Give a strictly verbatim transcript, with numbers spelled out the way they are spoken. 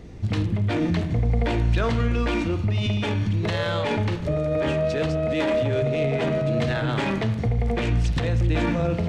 Don't lose a beat now. Just dip your head now. It's festival.